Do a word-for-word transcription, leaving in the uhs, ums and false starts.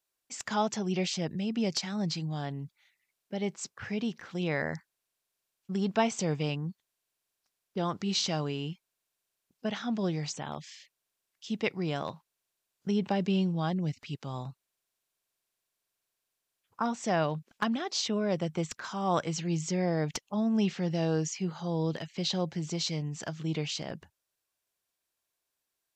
This call to leadership may be a challenging one, but it's pretty clear. Lead by serving. Don't be showy, but humble yourself. Keep it real. Lead by being one with people. Also, I'm not sure that this call is reserved only for those who hold official positions of leadership.